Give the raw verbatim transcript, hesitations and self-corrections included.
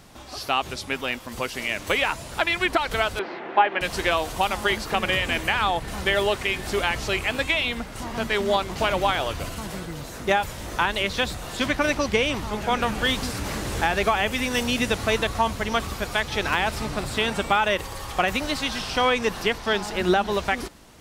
stop this mid lane from pushing in. But yeah, I mean, we talked about this five minutes ago. Quantum Freak's coming in, and now they're looking to actually end the game that they won quite a while ago. Yeah, and it's just super clinical game from Quantum Freaks. Uh, they got everything they needed to play the comp pretty much to perfection. I had some concerns about it, but I think this is just showing the difference in level effects.